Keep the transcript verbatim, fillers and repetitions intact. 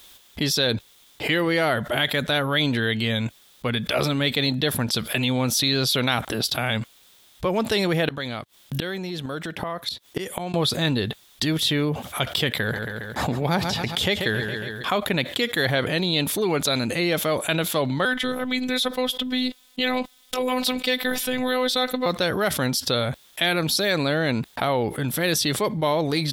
He said, "Here we are, back at that Ranger again, but it doesn't make any difference if anyone sees us or not this time." But one thing that we had to bring up, during these merger talks, it almost ended due to a kicker. What? A kicker? How can a kicker have any influence on an A F L N F L merger? I mean, they're supposed to be, you know, the lonesome kicker thing. We always talk about that reference to Adam Sandler and how in fantasy football, leagues